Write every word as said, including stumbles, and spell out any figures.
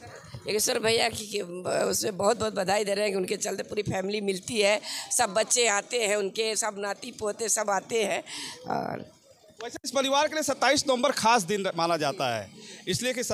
योगेश्वर भैया की उसमें बहुत बहुत बधाई दे रहे हैं कि उनके चलते पूरी फैमिली मिलती है, सब बच्चे आते हैं, उनके सब नाती पोते सब आते हैं। और वैसे इस परिवार के लिए सत्ताईस नवंबर खास दिन माना जाता है, इसलिए कि